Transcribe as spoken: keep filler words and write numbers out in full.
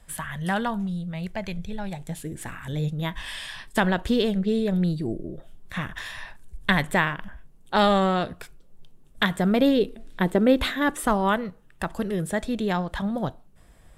สารแล้วเรามีไหมประเด็นที่เราอยากจะสื่อสารอะไรอย่างเงี้ยสำหรับพี่เองพี่ยังมีอยู่ค่ะอาจจะเอ่ออาจจะไม่ได้อาจจะไม่ทาบซ้อนกับคนอื่นซะทีเดียวทั้งหมด